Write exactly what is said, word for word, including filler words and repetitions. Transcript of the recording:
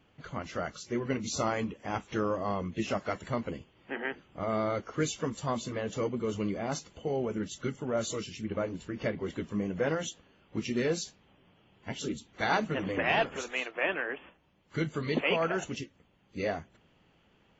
contracts. They were going to be signed after um, Bischoff got the company. Mm-hmm. Uh, Chris from Thompson, Manitoba goes, when you ask the poll whether it's good for wrestlers, it should be divided into three categories. Good for main eventers, which it is. Actually, it's bad for it's the main bad eventers. bad for the main eventers. Good for mid-carders, which it, yeah.